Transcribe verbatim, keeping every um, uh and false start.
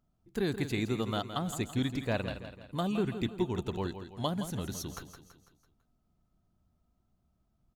ഇത്രയൊക്കെ ചെയ്തു തന്ന ആ സെക്യൂരിറ്റിക്കാരന് നല്ലൊരു ടിപ്പ് കൊടുത്തപ്പോൾ മനസ്സിനൊരു സുഖം.